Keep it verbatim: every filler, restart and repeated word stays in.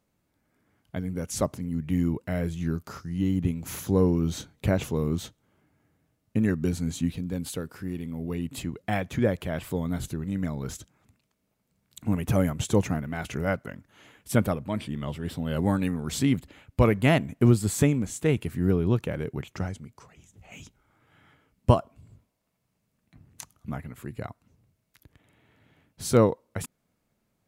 I think that's something you do as you're creating flows, cash flows in your business. You can then start creating a way to add to that cash flow, and that's through an email list. Let me tell you, I'm still trying to master that thing. Sent out a bunch of emails recently that weren't even received. But again, it was the same mistake if you really look at it, which drives me crazy. But I'm not going to freak out. So I